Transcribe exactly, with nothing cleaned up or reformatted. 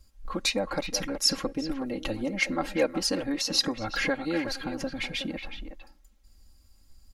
Kuciak hatte zuletzt zu Verbindungen der italienischen Mafia bis in höchste slowakische Regierungskreise recherchiert.